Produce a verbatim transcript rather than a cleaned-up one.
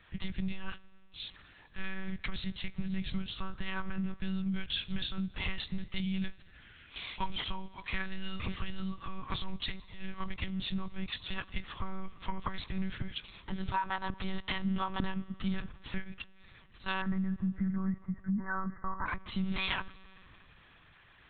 definere øh, kan man sige, tilknytningsmønstret, det er, at man er blevet mødt med sådan passende dele, omsorg og kærlighed og frihed og, og sådan ting øh, op igennem sin opvækst her fra, fra man faktisk er nyfødt. Altså fra man er, bliver, er, når man er, bliver født, så er man jo biologisk disponeret for at aktivere